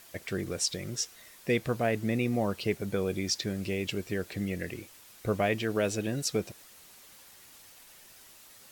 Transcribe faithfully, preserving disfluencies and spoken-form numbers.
directory listings, they provide many more capabilities to engage with your community. Provide your residents with